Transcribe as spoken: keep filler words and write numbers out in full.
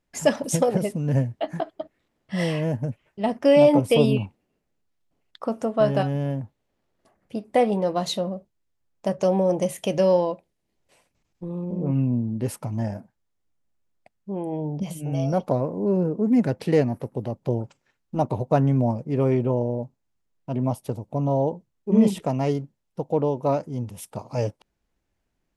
そうそうでです。すね。ええ、楽なん園っていうかその、言葉がええ、ぴったりの場所だと思うんですけど、ううん、んですかね。うんですね。うん、なんか、う、海が綺麗なとこだと、なんか他にもいろいろありますけど、この海しうん。かないところがいいんですか、あえて。